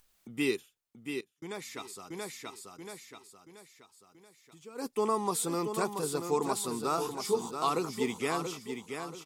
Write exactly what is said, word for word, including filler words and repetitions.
bir. bir. Günəş Şahzadəsi. Günəş Şahzadəsi. Günəş Şahzadəsi. Günəş Şahzadəsi. Ticarət donanmasının təptəzə formasında çox arıq bir gənc, bir gənc